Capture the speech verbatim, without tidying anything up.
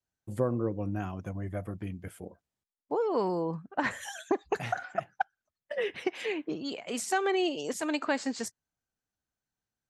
vulnerable now than we've ever been before. Whoa. so many, so many questions just